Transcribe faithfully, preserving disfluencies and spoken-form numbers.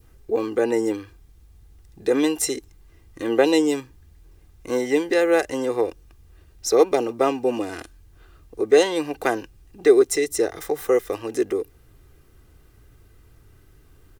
wɔ mbra no enyim. Dɛm ntsi, mbra no enyim, nyenyem biara nyi hɔ. Sɛ ɔba no bambɔ mu a, obiara nyi ho kwan dɛ otiatia afofor fa ho dze do.